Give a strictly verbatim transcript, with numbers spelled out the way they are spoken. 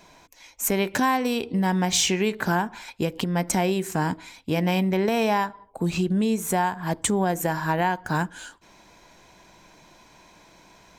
Serikali na mashirika ya kimataifa yanaendelea kuhimiza hatua za haraka